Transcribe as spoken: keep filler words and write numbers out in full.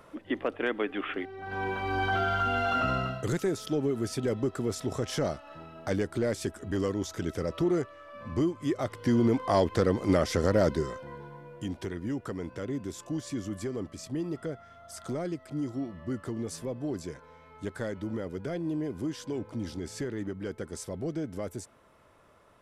і патрэбай душы. Гэтыя словы Васіля Быкова слухача, але класік беларускай літаратуры быў і актыўным аўтарам нашага радыё. Інтэрв'ю, каментары, дыскусіі з удзелам пісьменніка склалі кнігу «Быкаў на свабодзе», якая двумя выданнямі выйшла ў кніжнай серыі «Бібліятэка свабоды» двадцать